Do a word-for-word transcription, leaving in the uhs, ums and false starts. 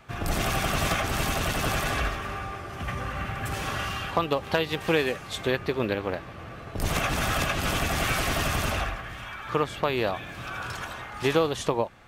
今度対人プレイでちょっとやっていくんだねこれ。クロスファイヤーリロードしとこう。